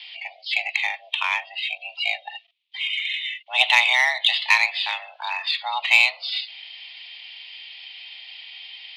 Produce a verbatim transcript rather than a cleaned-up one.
You can see the code and ties if you need to, but when we get down here, just adding some uh, scroll chains.